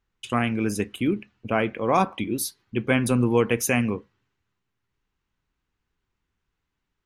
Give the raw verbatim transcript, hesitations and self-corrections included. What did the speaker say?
triangle is acute, right, or obtuse depends on the vertex angle.